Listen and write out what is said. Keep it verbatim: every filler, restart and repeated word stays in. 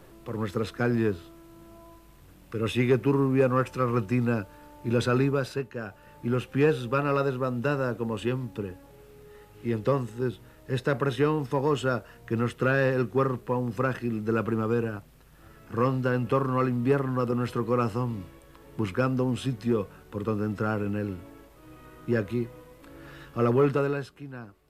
por nuestras calles, pero sigue turbia nuestra retina y la saliva seca y los pies van a la desbandada como siempre. Y entonces esta presión fogosa que nos trae el cuerpo aún frágil de la primavera ronda en torno al invierno de nuestro corazón, buscando un sitio por donde entrar en él. Y aquí, a la vuelta de la esquina,